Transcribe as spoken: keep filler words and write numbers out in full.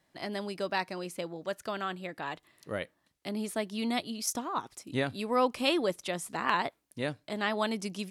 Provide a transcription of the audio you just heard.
And then we go back and we say, well, what's going on here, God? Right. And he's like, you ne- you stopped. Yeah. You were okay with just that. Yeah. And I wanted to give